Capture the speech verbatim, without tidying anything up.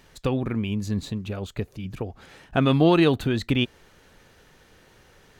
still remains in Saint Giles Cathedral, a memorial to his great